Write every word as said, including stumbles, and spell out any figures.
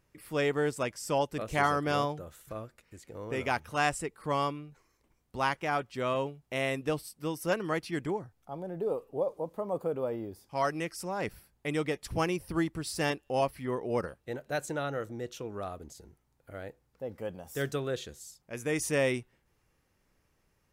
flavors like salted caramel. Like, what the fuck is going on? They got classic crumb, Blackout Joe, and they'll they'll send them right to your door. I'm gonna do it. What what promo code do I use? Hardknicks Life, and you'll get twenty-three percent off your order. And that's in honor of Mitchell Robinson. All right. Thank goodness. They're delicious. As they say,